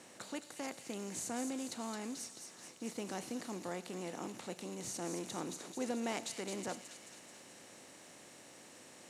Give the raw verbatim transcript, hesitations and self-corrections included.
Click that thing so many times, you think, I think I'm breaking it, I'm clicking this so many times, with a match that ends up